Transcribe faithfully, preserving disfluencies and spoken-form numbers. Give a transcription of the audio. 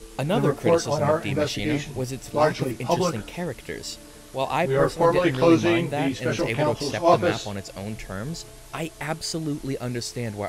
Another criticism of Die Maschine was its lack of interesting characters. While I personally didn't really mind that and was able to accept the map on its own terms, I absolutely understand why